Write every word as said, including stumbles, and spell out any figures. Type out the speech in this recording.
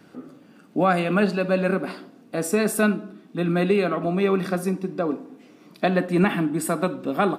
وهي مجلبة للربح أساسا للمالية العمومية ولخزينة الدولة التي نحن بصدد غلق